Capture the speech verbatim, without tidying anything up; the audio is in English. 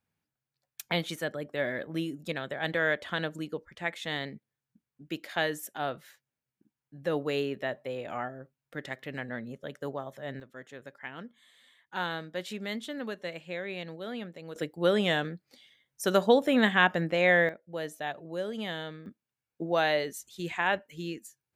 and she said like they're le- you know they're under a ton of legal protection because of the way that they are protected underneath like the wealth and the virtue of the crown. Um, but she mentioned with the Harry and William thing was like William. So the whole thing that happened there was that William was, he had, he's